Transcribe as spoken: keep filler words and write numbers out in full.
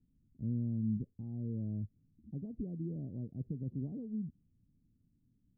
And I uh, I got the idea, like, I said, like, why don't we